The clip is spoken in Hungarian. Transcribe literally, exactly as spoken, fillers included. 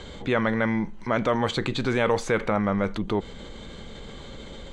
Pia meg nem, mondtam most egy kicsit az ilyen rossz értelemben vett utó.